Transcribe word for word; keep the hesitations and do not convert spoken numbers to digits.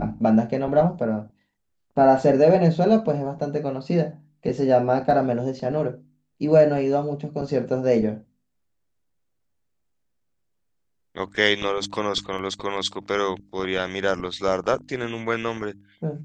las bandas que nombramos, pero para ser de Venezuela, pues es bastante conocida, que se llama Caramelos de Cianuro. Y bueno, he ido a muchos conciertos de ellos. Ok, no los conozco, no los conozco, pero podría mirarlos. La verdad, tienen un buen nombre.